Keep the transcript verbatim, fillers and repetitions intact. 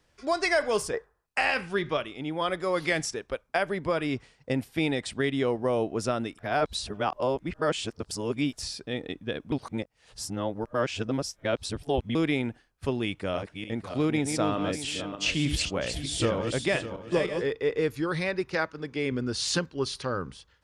One thing I will say, everybody, and you want to go against it, but everybody in Phoenix Radio Row was on the caps about oh we brush the slugies that looking at snow we're brush the muscaps or flow including Felica, including Samich, Chiefs way. So again, look, if you're handicapping the game in the simplest terms,